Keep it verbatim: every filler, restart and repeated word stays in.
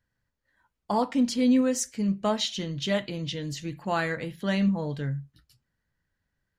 All continuous combustion jet engines require a flame holder.